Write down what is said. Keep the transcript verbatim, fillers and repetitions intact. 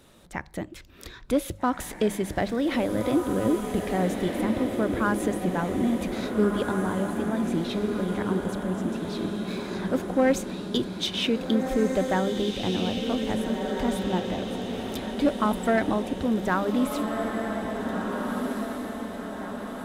protectant. This box is especially highlighted in blue because the example for process development will be on lyophilization later on this presentation. Of course, it should include the validated analytical test, test methods to offer multiple modalities